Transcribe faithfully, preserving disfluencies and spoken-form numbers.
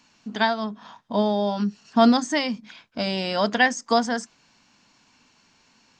encontrado o, o no sé, eh, otras cosas